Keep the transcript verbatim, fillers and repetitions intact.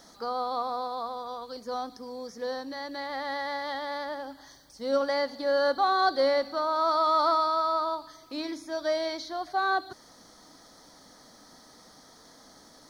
Corps, ils ont tous le même air. Sur les vieux bancs des ports, ils se réchauffent un peu.